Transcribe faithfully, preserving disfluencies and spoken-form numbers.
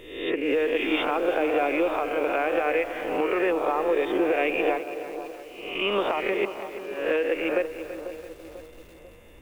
इशाद बताई जा रही है और साथ में बताया जा रहा है मोटरवे हुकाम और रेस्क्यू कराई की जा रही है। तीन मुसाफिर तकरीबन